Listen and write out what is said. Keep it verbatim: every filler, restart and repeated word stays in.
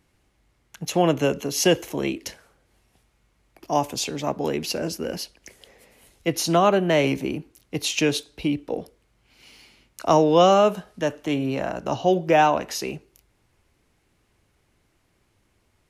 It's one of the, the Sith fleet officers, I believe, says this. It's not a navy, it's just people. I love that the uh, the whole galaxy